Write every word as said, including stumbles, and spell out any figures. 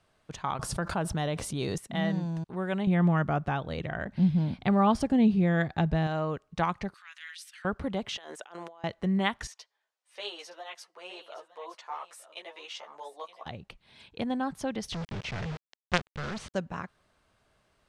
Botox for cosmetics use. And mm. we're going to hear more about that later. Mm-hmm. And we're also going to hear about Doctor Crothers, her predictions on what the next phase or the next wave of Botox innovation will look like in the not so distant future. But first, the back